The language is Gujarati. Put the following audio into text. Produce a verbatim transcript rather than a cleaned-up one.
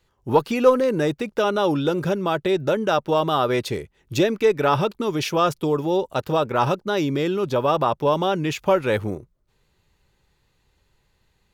વકીલોને નૈતિકતાના ઉલ્લંઘન માટે દંડ આપવામાં આવે છે, જેમ કે ગ્રાહકનો વિશ્વાસ તોડવો અથવા ગ્રાહકના ઇમેઇલનો જવાબ આપવામાં નિષ્ફળ રહેવું.